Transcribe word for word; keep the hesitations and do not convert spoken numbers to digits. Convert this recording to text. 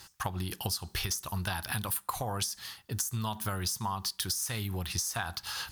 probably also pissed on that. And of course, it's not very smart to say what he said,